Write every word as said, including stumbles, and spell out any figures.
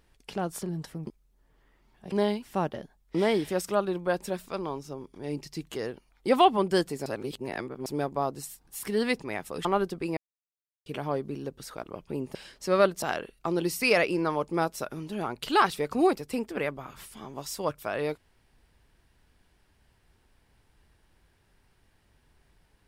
klädsel inte funkar Nej. för dig. Nej, för jag skulle aldrig börja träffa någon som jag inte tycker... Jag var på en dejting som jag bara hade skrivit med först. Han hade typ inga killar har ju bilder på sig själva på internet. Så jag var väldigt så här, analysera innan vårt möte. Så här, undrar hur han clash? För jag kommer ihåg att jag tänkte på det. Jag bara, fan vad svårt för jag...